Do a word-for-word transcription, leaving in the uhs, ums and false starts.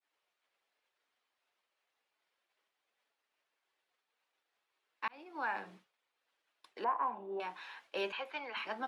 أيوه. لأ هي هي تحسّي إن الحاجات ما